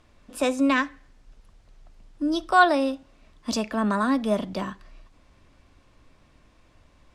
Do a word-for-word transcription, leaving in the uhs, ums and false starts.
Cezna. Nikoli, řekla malá Gerda.